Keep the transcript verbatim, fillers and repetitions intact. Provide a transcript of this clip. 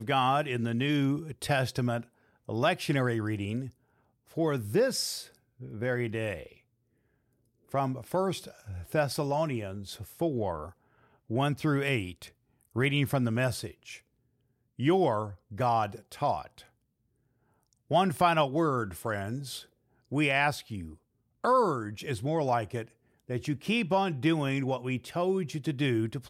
God in the New Testament lectionary reading for this very day from First Thessalonians four, one through eight, reading from the Message. Your God taught. One final word, friends. We ask you, urge is more like it, that you keep on doing what we told you to do to